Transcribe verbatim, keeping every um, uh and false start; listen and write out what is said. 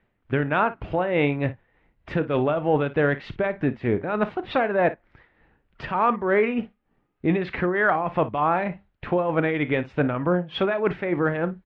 They're not playing to the level that they're expected to. Now, on the flip side of that, Tom Brady, in his career off a bye, twelve and eight against the number, so that would favor him.